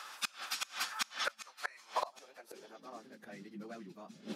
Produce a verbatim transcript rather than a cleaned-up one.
เพลงเพราะด้วยหนังสือนะครับก็ถ้าเกิดใครได้ยินแว่วๆอยู่ก็